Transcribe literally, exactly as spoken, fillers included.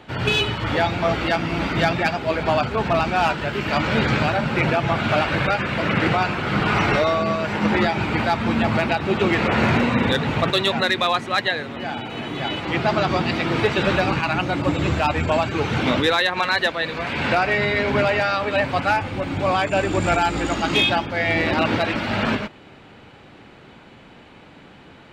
yang yang yang dianggap oleh Bawaslu melanggar. Jadi kami sekarang tidak melakukan penertiban uh, seperti yang kita punya perda tujuh gitu. Jadi petunjuk ya. Dari Bawaslu aja gitu. Ya, ya. Kita melakukan eksekusi sesuai dengan arahan dan petunjuk dari Bawaslu. Nah, wilayah mana aja Pak ini Pak? Dari wilayah wilayah kota, mulai dari Bundaran Binokasi sampai Alam Sari.